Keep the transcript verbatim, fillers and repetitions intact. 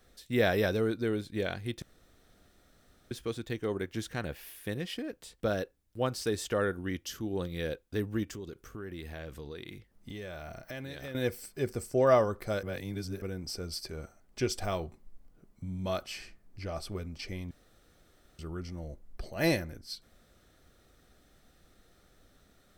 Yeah, yeah, there was, there was, yeah, he t- was supposed to take over to just kind of finish it, but once they started retooling it, they retooled it pretty heavily. Yeah, and yeah. and if if the four-hour cut, Matt Eads evidence as to just how much Joss Whedon changed his original plan, it's